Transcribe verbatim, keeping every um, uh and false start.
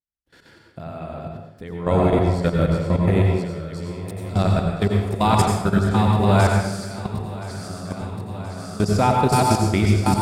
Uh, they were always uh, okay. Uh, they were philosophers, complex. The sophists basically